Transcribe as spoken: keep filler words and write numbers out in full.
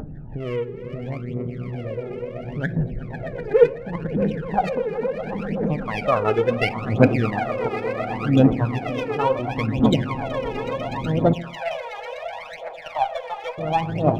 สมัยก่อนเราดูเป็นเด็กคนอื่นนะเงินทองเราดูเป็นผู้ใหญ่ไม่ต้องต้องยกมือไหว้ให้ออก